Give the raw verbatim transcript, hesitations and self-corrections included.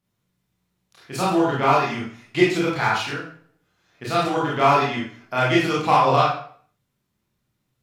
It's not the work of God that you get to the pasture. It's not the work of God that you uh, get to the potluck.